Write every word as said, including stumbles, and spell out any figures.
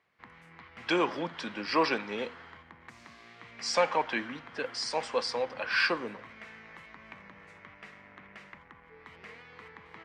deux route de Jaugenay, cinquante-huit, cent soixante à Chevenon